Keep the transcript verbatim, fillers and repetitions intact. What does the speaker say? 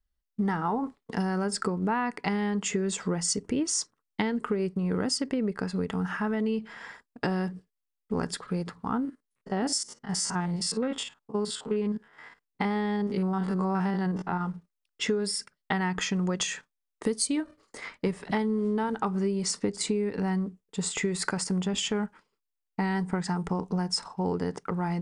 Now uh, let's go back and choose recipes and create new recipe because we don't have any. Uh, let's create one. Test, assign switch, full screen, and you want to go ahead and um, choose an action which fits you. If and none of these fits you, then just choose custom gesture, and for example, let's hold it right